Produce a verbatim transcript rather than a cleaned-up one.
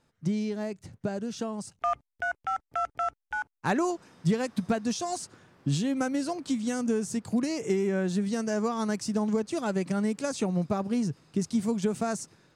Direct, pas de chance. Allô ? Direct, pas de chance ? J'ai ma maison qui vient de s'écrouler et euh, je viens d'avoir un accident de voiture avec un éclat sur mon pare-brise. Qu'est-ce qu'il faut que je fasse ?